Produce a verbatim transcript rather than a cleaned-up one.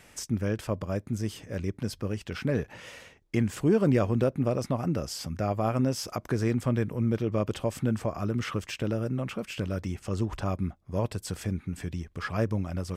Welt verbreiten sich Erlebnisberichte schnell. In früheren Jahrhunderten war das noch anders. Und da waren es, abgesehen von den unmittelbar Betroffenen, vor allem Schriftstellerinnen und Schriftsteller, die versucht haben, Worte zu finden für die Beschreibung einer solchen